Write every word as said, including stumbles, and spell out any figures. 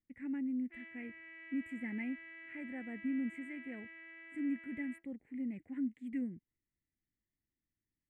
खामानिनि थाखाय मिथिजानाय हायद्राबादनि मोनसे जायगायाव जोंनि गोदान स्ट'र खुलिनायखौ आं गिदों।